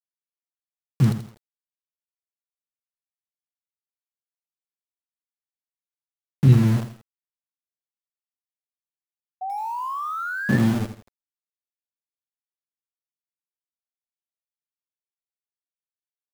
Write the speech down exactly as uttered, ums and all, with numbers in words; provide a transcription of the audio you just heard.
Hum. Uhum. Hum.